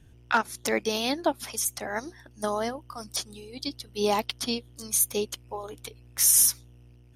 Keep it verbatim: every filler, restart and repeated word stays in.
After the end of his term, Noel continued to be active in state politics.